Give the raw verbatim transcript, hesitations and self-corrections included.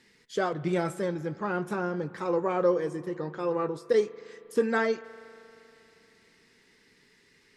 Shout out to Deion Sanders in primetime in Colorado as they take on Colorado State tonight.